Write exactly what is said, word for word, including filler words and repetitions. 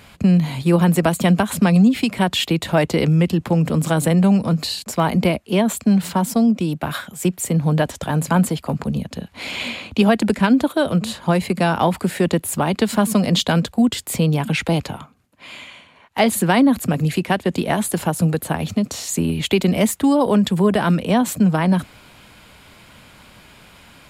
Johann Sebastian Bachs Magnificat steht heute im Mittelpunkt unserer Sendung und zwar in der ersten Fassung, die Bach siebzehnhundertdreiundzwanzig komponierte. Die heute bekanntere und häufiger aufgeführte zweite Fassung entstand gut zehn Jahre später. Als Weihnachtsmagnificat wird die erste Fassung bezeichnet. Sie steht in Es-Dur und wurde am ersten Weihnachten